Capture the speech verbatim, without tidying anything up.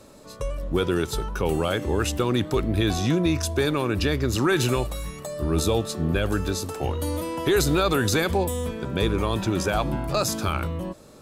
Whether it's a co-write or Stoney putting his unique spin on a Jenkins original, the results never disappoint. Here's another example that made it onto his album, Us Time.